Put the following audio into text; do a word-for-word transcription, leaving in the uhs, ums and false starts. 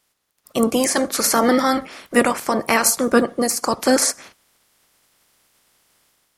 In diesem Zusammenhang wird auch von ersten Bündnis Gottes